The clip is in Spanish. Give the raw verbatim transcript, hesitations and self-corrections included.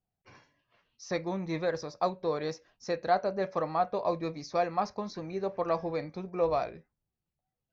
Según diversos autores, se trata del formato audiovisual más consumido por la juventud global.